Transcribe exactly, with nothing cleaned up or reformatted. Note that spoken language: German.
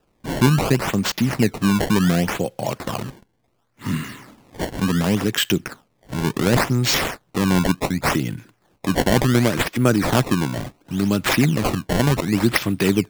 Filmset von Steve McQueen hier mal vor Ort waren. Hm. Und genau sechs Stück. Also erstens neunundsiebzig zehn. Die zweite Nummer ist immer die Fackelnummer. Nummer zehn ist im Bahnhof im Besitz von David